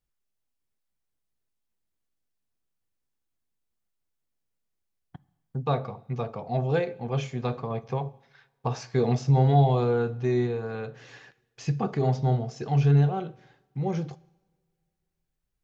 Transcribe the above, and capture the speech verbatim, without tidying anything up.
D'accord, d'accord. En vrai, en vrai, je suis d'accord avec toi. Parce que en ce moment, euh, des, euh, c'est pas que en ce moment, c'est en général. Moi, je trouve